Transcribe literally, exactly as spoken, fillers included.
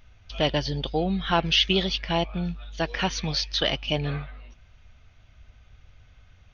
Asperger-Syndrom haben Schwierigkeiten, Sarkasmus zu erkennen.